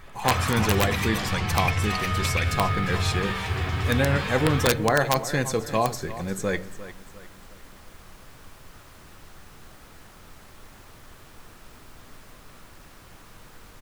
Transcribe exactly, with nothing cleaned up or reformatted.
Hawks fans are rightfully just like toxic and just like talking their shit. And then everyone's like, why are Hawks fans so toxic? And it's like,